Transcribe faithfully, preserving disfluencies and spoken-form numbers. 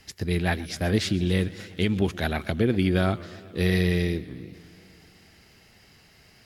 La lista de Schindler, En busca del arca perdida, eh,